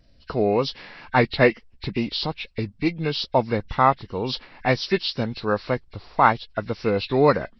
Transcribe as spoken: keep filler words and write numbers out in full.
cause I take to be such a bigness of their particles as fits them to reflect the flight of the first order.